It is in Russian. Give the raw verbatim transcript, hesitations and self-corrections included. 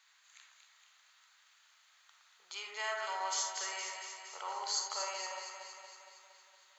девяностые русское